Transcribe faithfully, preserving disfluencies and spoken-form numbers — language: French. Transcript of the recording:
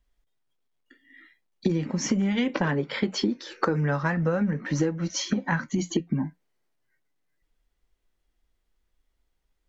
Il est considéré par les critiques comme leur album le plus abouti artistiquement.